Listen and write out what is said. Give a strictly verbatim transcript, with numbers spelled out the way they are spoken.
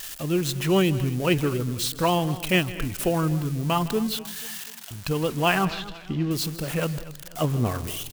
Others joined him later in the strong camp he formed in the mountains, until at last he was at the head of an army.